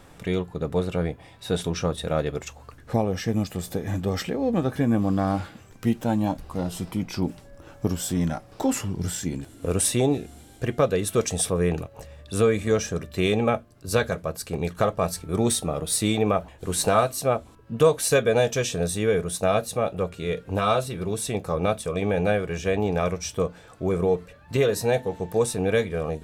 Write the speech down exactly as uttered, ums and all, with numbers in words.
priliku da pozdravim sve slušalce Radija Brčkog. Hvala još jednom što ste došli. Odmah da krenemo na pitanja koja se tiču Rusina. Ko su Rusini? Rusini pripada istočnim Slovenima. Zove ih još Rutenima, zakarpatskim ili karpatskim Rusima, Rusinima, Rusnacima, dok sebe najčešće nazivaju Rusnacima, dok je naziv Rusin kao nacionalno ime najuvreženiji naročito u Evropi. Dijele se nekoliko posebnih regionalnih